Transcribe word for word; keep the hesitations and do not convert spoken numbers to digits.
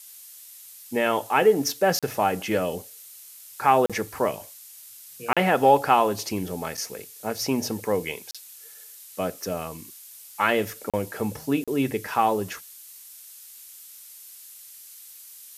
Now, I didn't specify, Joe, college or pro. Yeah. I have all college teams on my slate. I've seen some pro games. But um, I have gone completely the college